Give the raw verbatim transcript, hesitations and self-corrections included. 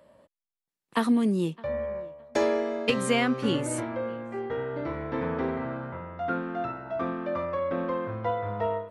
Harmonier. Exam piece.